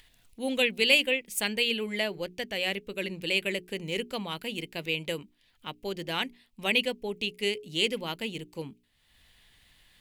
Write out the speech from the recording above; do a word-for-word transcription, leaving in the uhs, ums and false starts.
உங்கள் விலைகள் சந்தையிலுள்ள ஒத்த தயாரிப்புகளின் விலைகளுக்கு நெருக்கமாக இருக்க வேண்டும். அப்போதுதான் வணிகப் போட்டிக்கு ஏதுவாக இருக்கும்.